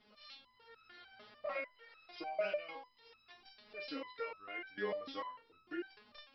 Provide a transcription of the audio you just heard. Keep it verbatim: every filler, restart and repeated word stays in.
Alright, so on that note, this show's copyrighted to the Omissar.